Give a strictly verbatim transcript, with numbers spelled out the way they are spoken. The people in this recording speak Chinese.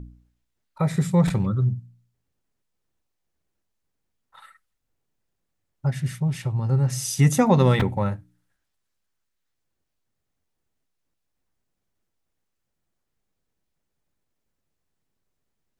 他是说什么的？他是说什么的呢？邪教的吗？有关？